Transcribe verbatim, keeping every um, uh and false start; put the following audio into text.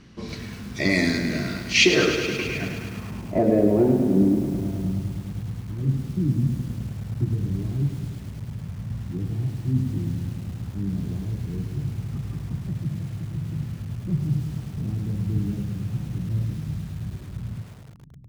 and uh, share it together. And then lastly,